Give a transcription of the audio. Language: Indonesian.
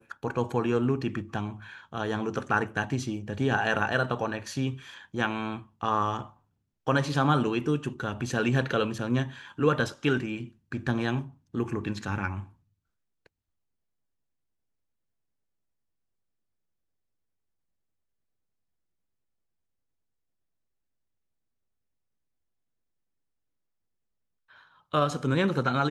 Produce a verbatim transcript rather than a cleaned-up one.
portofolio lu di bidang uh, yang lu tertarik tadi sih. Tadi H R H R atau koneksi yang uh, koneksi sama lu itu juga bisa lihat kalau misalnya lu ada skill di bidang yang lu gelutin sekarang. Eh, sebenarnya untuk data analis